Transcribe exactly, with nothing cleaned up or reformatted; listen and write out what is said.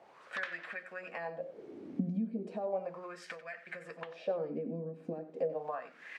fairly quickly, and you can tell when the glue is still wet because it will shine, it will reflect in the light.